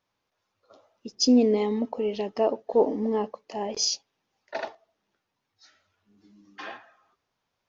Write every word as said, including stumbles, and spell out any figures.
iki nyina yamukoreraga uko umwaka utashye